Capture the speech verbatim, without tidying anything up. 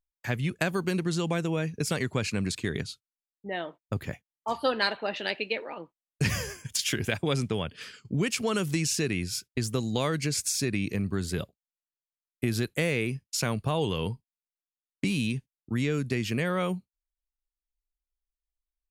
Have you ever been to Brazil, by the way? It's not your question. I'm just curious. No. Okay. Also not a question I could get wrong. It's true. That wasn't the one. Which one of these cities is the largest city in Brazil? Is it A, Sao Paulo, B, Rio de Janeiro,